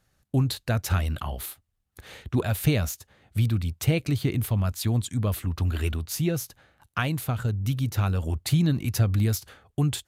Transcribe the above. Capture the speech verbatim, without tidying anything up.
und Dateien auf. Du erfährst, wie du die tägliche Informationsüberflutung reduzierst, einfache digitale Routinen etablierst und